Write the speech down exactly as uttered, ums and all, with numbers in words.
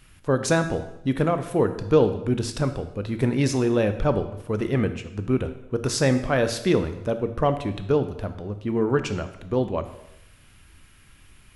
For example, you cannot afford to build a Buddhist temple, but you can easily lay a pebble before the image of the Buddha, with the same pious feeling that would prompt you to build a temple if you were rich enough to build one.